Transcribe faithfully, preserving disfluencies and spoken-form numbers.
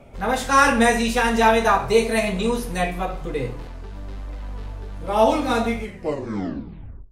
नमस्कार, मैं जीशान जावेद, आप देख रहे हैं news network today. Rahul Gandhi की